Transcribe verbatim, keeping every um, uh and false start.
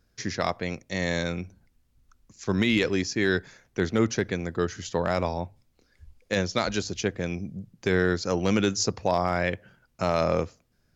shopping, and for me, at least here, there's no chicken in the grocery store at all. And it's not just a chicken. There's a limited supply of